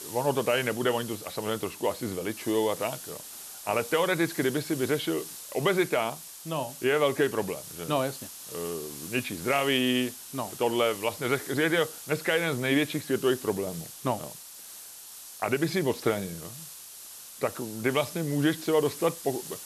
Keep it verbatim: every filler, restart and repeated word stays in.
ono to tady nebude, oni to samozřejmě trošku asi zveličujou a tak, jo. Ale teoreticky, kdyby si vyřešil, obezita no. je velký problém. Že? No, jasně. E, něčí zdraví, no. tohle vlastně, je dneska jeden z největších světových problémů. No. Jo. A kdyby si ji odstranil, tak ty vlastně můžeš třeba dostat, po,